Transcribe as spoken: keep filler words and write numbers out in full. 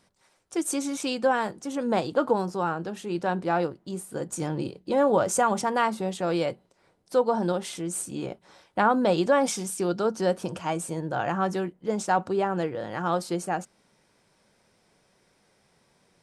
这其实是一段，就是每一个工作啊，都是一段比较有意思的经历。因为我像我上大学的时候也做过很多实习，然后每一段实习我都觉得挺开心的，然后就认识到不一样的人，然后学习到